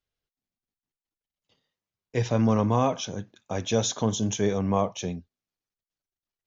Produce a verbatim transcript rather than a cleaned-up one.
If I'm on a march, I just concentrate on marching.